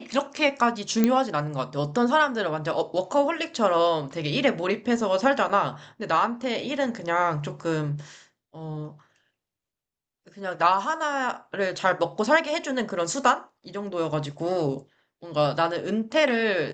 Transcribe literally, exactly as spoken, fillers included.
그렇게까지 중요하진 않은 것 같아. 어떤 사람들은 완전 어- 워커홀릭처럼 되게 일에 몰입해서 살잖아. 근데 나한테 일은 그냥 조금, 어, 그냥 나 하나를 잘 먹고 살게 해주는 그런 수단? 이 정도여가지고, 뭔가 나는 은퇴를